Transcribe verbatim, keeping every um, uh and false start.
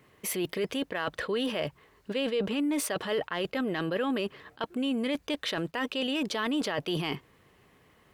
स्वीकृति प्राप्त हुई है, वे विभिन्न सफल आइटम नंबरों में अपनी नृत्य क्षमता के लिए जानी जाती हैं।